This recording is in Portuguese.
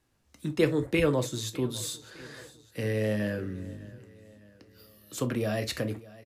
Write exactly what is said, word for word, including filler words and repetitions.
interromper os nossos estudos é, sobre a ética